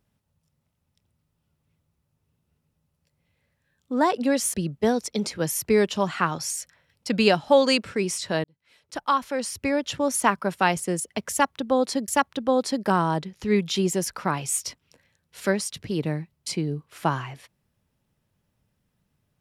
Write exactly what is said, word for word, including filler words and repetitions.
Let yours be built into a spiritual house, to be a holy priesthood, to offer spiritual sacrifices acceptable to acceptable to God through Jesus Christ. First Peter two five.